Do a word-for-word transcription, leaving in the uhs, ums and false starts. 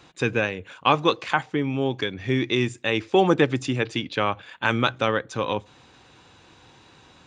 today. I've got Catherine Morgan, who is a former deputy head teacher and M A T director of